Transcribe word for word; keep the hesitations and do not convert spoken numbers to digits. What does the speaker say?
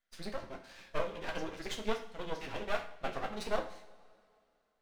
Physiker, ja. Ähm, der hat also Physik studiert, Universität Heidelberg, wann verraten wir nicht genau.